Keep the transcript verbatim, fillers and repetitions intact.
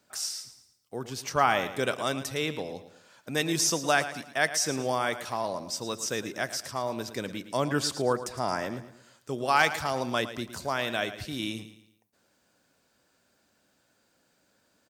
or just try it. Go to untable, and then you select the X and Y column. So let's say the X column is going to be underscore time. The Y column might be client I P.